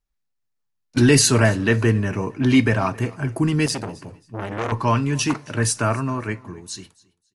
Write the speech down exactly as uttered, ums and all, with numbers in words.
Le sorelle vennero liberate alcuni mesi dopo, ma i loro coniugi restarono reclusi.